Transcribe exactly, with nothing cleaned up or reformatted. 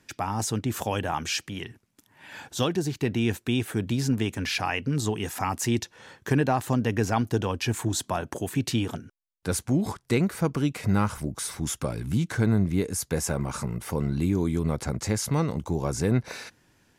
Spaß und die Freude am Spiel. Sollte sich der D F B für diesen Weg entscheiden, so ihr Fazit, könne davon der gesamte deutsche Fußball profitieren. Das Buch Denkfabrik Nachwuchsfußball. Wie können wir es besser machen? Von Leo Jonathan Tessmann und Gora Senn